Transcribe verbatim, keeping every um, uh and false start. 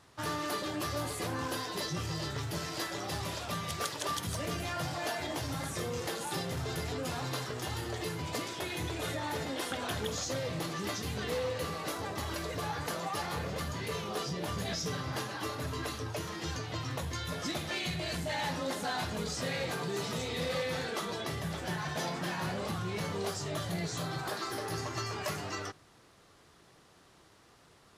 De que me serve o saco cheio de dinheiro pra comprar o que você fechou.